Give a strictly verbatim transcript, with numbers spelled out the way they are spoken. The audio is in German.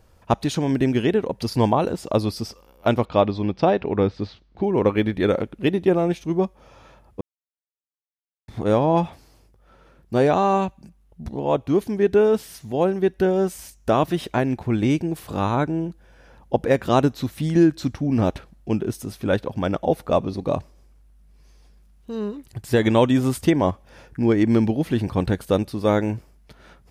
Habt ihr schon mal mit dem geredet, ob das normal ist? Also ist das einfach gerade so eine Zeit oder ist das cool oder redet ihr da, redet ihr da nicht drüber? Ja, naja, boah, dürfen wir das? Wollen wir das? Darf ich einen Kollegen fragen, ob er gerade zu viel zu tun hat? Und ist das vielleicht auch meine Aufgabe sogar? Hm. Das ist ja genau dieses Thema. Nur eben im beruflichen Kontext dann zu sagen,